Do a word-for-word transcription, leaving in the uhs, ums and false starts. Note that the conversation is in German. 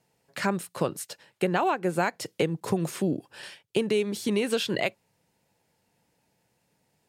Kampfkunst, genauer gesagt im Kung Fu. In dem chinesischen Eck